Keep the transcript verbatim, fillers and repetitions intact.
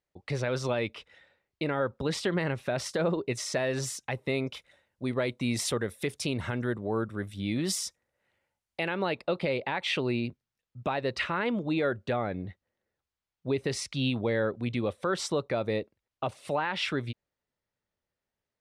because I was like, in our Blister Manifesto, it says, I think we write these sort of fifteen hundred word reviews. And I'm like, okay, actually, by the time we are done with a ski where we do a first look of it, a flash review,